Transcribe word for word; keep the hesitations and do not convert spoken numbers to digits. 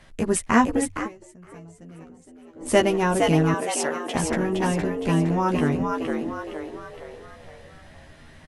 It was after Chris and some of the news, setting out again on search after a night of being wandering.